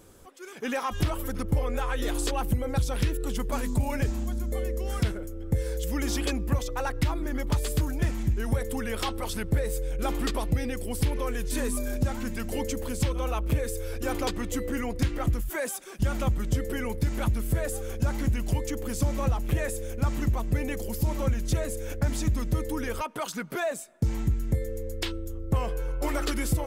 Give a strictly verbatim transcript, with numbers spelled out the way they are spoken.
Et les rappeurs fait deux pas en arrière. Sur la vie de ma mère j'arrive que je veux pas rigoler. Je voulais gérer une blanche à la cam mais mes bras sous le nez. Et ouais tous les rappeurs je les baisse. La plupart de mes négros sont dans les jazz. Y'a que des gros culs présents dans la pièce. Y'a de la beuh du pilon, des paires de fesses. Y'a de la beuh du pilon, des paires de fesses. Y'a que des gros culs présents dans la pièce. La plupart de mes négros sont dans les jazz. M G deux deux tous les rappeurs je les baise. hein, On a que des cent